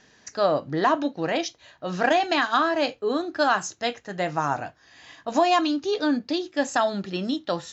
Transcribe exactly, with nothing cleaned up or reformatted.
că la București vremea are încă aspect de vară. Voi aminti întâi că s-au împlinit o